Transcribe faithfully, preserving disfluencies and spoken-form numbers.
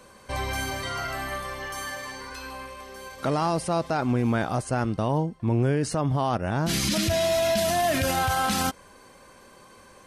กล่าวเศร้าตะมือใหม่อสามโตมึงเงยซ้อมฮอดอะ